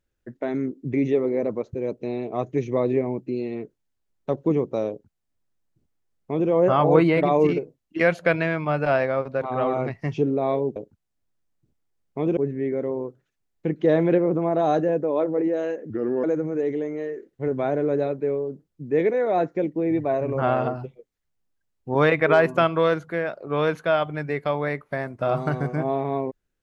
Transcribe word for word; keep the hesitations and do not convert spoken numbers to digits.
Time DJ वगैरह बजते रहते हैं, आतिशबाजियां होती हैं, सब कुछ होता है, समझ रहे हो यार? हाँ और वही है कि क्राउड, चीयर्स करने में मजा आएगा उधर क्राउड हाँ में। चिल्लाओ, समझ रहे हो? कुछ भी करो। फिर कैमरे पे तुम्हारा आ जाए तो और बढ़िया है, घर वाले तुम्हें देख लेंगे, फिर वायरल हो जाते हो। देख रहे हो आजकल कोई भी वायरल हो रहा है हाँ तो, वो एक तो राजस्थान रॉयल्स के रॉयल्स का आपने देखा होगा, एक फैन था। हाँ हाँ हाँ